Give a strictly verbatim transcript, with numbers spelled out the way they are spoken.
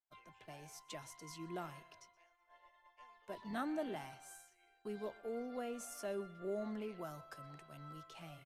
the place just as you liked. But nonetheless, we were always so warmly welcomed when we came.